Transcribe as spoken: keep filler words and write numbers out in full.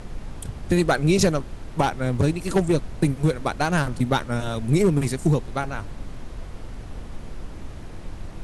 Thế thì bạn nghĩ xem là bạn với những cái công việc tình nguyện bạn đã làm thì bạn nghĩ là mình sẽ phù hợp với ban nào?